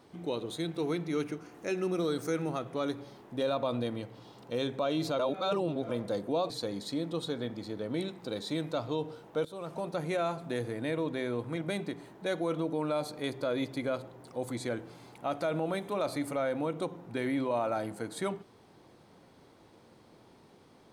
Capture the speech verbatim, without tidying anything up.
cuatrocientos veintiocho el número de enfermos actuales de la pandemia. El país ha un treinta y cuatro, seiscientos setenta y siete mil trescientas dos personas contagiadas desde enero de dos mil veinte, de acuerdo con las estadísticas oficiales. Hasta el momento, la cifra de muertos debido a la infección